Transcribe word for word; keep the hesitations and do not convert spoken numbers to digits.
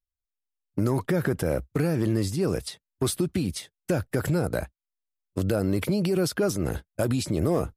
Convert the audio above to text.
Но как это правильно сделать, поступить так, как надо? В данной книге рассказано, объяснено,